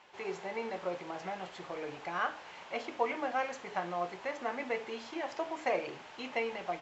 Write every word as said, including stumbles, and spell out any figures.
της δεν είναι προετοιμασμένος ψυχολογικά, έχει πολύ μεγάλες πιθανότητες να μην πετύχει αυτό που θέλει. Είτε είναι